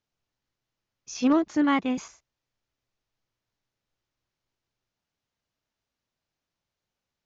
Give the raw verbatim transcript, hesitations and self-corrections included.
下妻です。